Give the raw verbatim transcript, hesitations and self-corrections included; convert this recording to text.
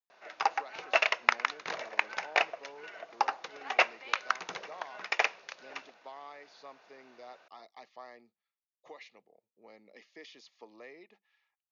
precious moment when on the boat directly when they get back to dock than to buy something that I, I find questionable. When a fish is filleted,